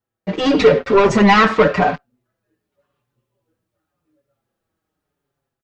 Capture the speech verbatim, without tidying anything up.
Egypt was in Africa.